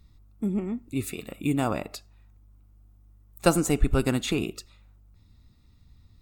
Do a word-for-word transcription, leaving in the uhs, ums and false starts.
Mm-hmm. You feel it. You know it. Doesn't say people are going to cheat.